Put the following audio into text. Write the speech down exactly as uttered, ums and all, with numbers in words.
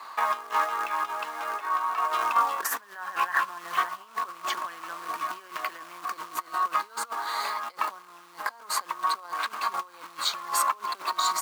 Bismillahirrahmanirrahim. Comincio con il nome di Dio, il clemente e il misericordioso, e con un caro saluto a tutti voi amici in ascolto che ci